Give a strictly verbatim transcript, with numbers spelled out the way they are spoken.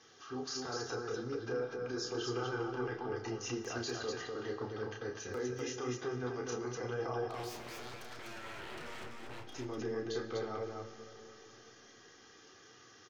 Fluxul care să permită desfășurarea unei competiții acestor de competențe. Există un sistem de învățământ care au stimă de începere